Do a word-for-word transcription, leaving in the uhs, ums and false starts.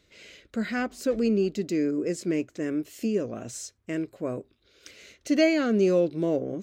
Perhaps what we need to do is make them feel us." End quote. Today on The Old Mole,